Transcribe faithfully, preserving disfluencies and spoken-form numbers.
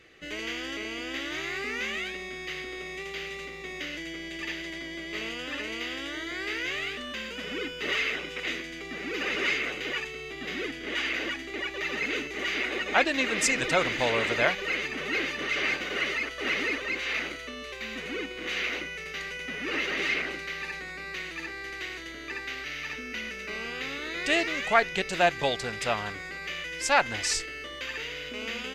I didn't even see the totem pole over there. Didn't quite get to that bolt in time. Sadness.